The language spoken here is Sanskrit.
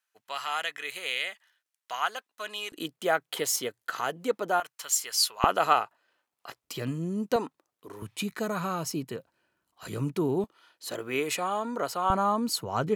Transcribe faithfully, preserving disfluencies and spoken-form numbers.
उपाहारगृहे पालक् पनीर् इत्याख्यस्य खाद्यपदार्थस्य स्वादः अत्यन्तं रुचिकरः आसीत्, अयं तु सर्वेषां रसानां स्वादिष्टः।